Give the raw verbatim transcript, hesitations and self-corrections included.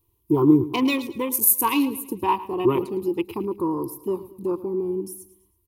Yeah, I mean, and there's there's a science to back that up right. in terms of the chemicals, the the hormones